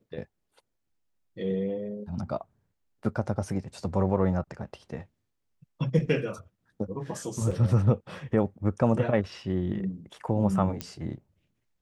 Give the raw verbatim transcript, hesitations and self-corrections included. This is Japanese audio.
て、えー、でもなんか、物価高すぎてちょっとボロボロになって帰ってきて。ヨーロッパそうっすよね。そうそうそう。いや、物価も高いし、気候も寒いし、